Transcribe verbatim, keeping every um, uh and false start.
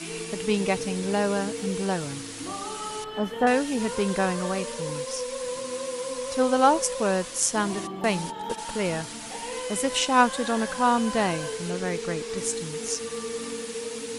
had been getting lower and lower, as though he had been going away from us, till the last words sounded faint but clear, as if shouted on a calm day from a very great distance.